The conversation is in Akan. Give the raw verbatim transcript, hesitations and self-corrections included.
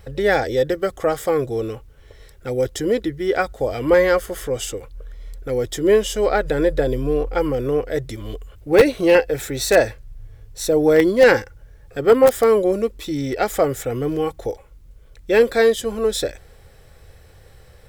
ade a yɛde bɛkora fango no, na watumi de bi akɔ aman afoforo so, na watumi nso adane dane mu ama no adi mu. Wei hia ɛfiri sɛ, sɛ wanya ɛbɛma fango no pii afa mframa mu akɔ. Yɛnka nso hunu sɛ